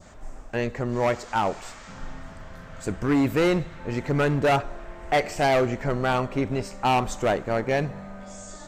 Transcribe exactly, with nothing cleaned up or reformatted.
and then come right out. So breathe in as you come under, exhale as you come round, keeping this arm straight. Go again.